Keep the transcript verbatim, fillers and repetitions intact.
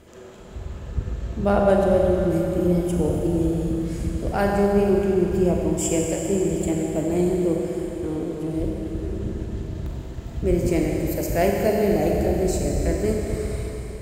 बाबा जो मेहंदी हैं छोड़ दिए हैं। तो आज जो भी रूटीन होती है आप लोग शेयर करते हैं। मेरे चैनल पर नए हैं तो जो है मेरे चैनल को सब्सक्राइब कर दें, लाइक कर दें, शेयर कर दें।